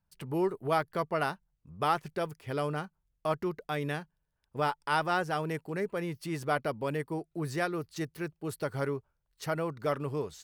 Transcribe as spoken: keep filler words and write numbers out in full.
प्लास्टबोर्ड वा कपडा, बाथटब खेलौना, अटुट ऐना, वा आवाज आउने कुनै पनि चिजबाट बनेको उज्यालो चित्रित पुस्तकहरू छनौट गर्नुहोस्।